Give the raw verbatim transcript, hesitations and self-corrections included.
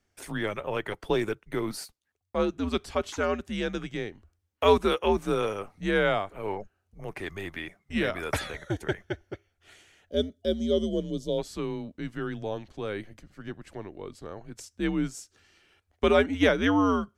three on like a play that goes. Uh, there was a touchdown at the end of the game. Oh the oh the yeah. Oh okay maybe yeah. Maybe that's a negative three. and and the other one was also a very long play. I can forget which one it was now. It's it was, but I mean yeah they were